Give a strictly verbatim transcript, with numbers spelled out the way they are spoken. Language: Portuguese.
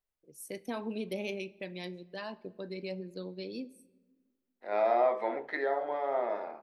Você tem alguma ideia aí para me ajudar que eu poderia resolver isso? Ah, vamos criar uma.